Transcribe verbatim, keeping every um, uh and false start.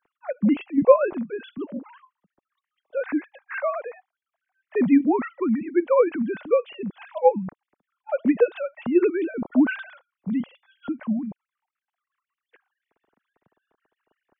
nicht überall den besten Ruf. Das ist schade, denn die ursprüngliche Bedeutung des Wörtchens fromm hat mit der Satire Wilhelm Buschs nichts zu tun.